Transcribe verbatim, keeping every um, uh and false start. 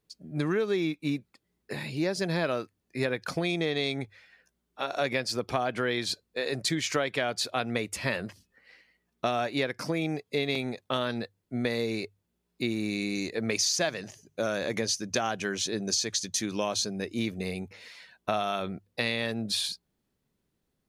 really he he hasn't had a he had a clean inning uh, against the Padres and two strikeouts on May tenth. Uh, he had a clean inning on May he, May seventh uh, against the Dodgers in the six to two loss in the evening, um, and